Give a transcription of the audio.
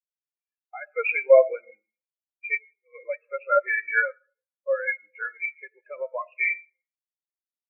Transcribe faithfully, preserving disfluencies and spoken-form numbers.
I especially love when kids, like especially out here in Europe or in Germany, kids will come up on stage